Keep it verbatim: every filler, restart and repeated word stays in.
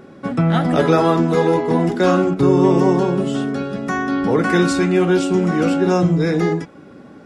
aclamándolo con cantos, porque el Señor es un Dios grande.